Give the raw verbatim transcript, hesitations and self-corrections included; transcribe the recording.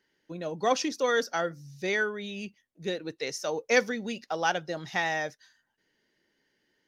We know grocery stores are very good with this. So every week, a lot of them have